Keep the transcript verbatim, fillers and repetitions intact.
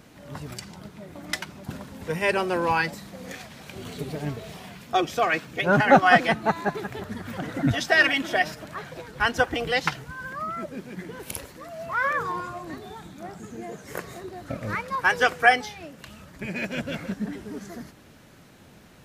The head on the right. Oh, sorry, getting carried away again. Just out of interest, hands up English. Hands up French.